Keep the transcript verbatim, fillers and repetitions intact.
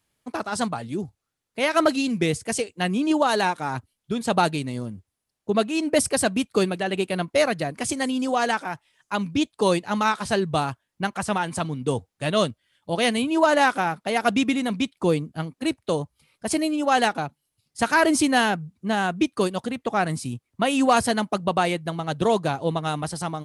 tataas ang value. Kaya ka mag-i-invest kasi naniniwala ka dun sa bagay na yun. Kung mag-i-invest ka sa Bitcoin, maglalagay ka ng pera dyan kasi naniniwala ka ang Bitcoin ang makakasalba ng kasamaan sa mundo. Ganon. O kaya naniniwala ka, kaya ka bibili ng Bitcoin, ang crypto, kasi naniniwala ka sa currency na, na Bitcoin o cryptocurrency, maiiwasan ang pagbabayad ng mga droga o mga masasamang